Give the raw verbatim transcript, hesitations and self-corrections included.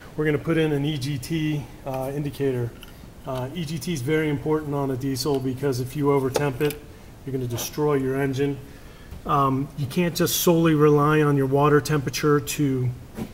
We're going to put in an E G T uh, indicator. Uh, E G T is very important on a diesel because if you over-temp it, you're going to destroy your engine. Um, you can't just solely rely on your water temperature to